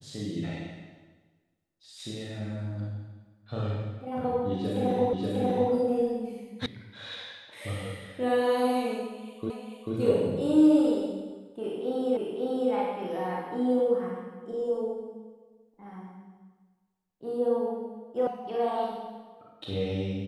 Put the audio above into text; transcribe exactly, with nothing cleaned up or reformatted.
Cái gì đây? Xe hơi. Xe ô Gì xe chân ô gì chân xe ô gì? tô. Ờ, Rồi, cuối cuối chữ cùng. Y, chữ Y, chữ Y là chữ à, yêu hả? Yêu, à, yêu, yêu, yêu em. Ok.